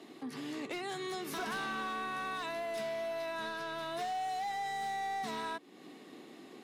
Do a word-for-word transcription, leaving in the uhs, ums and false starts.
in the valley.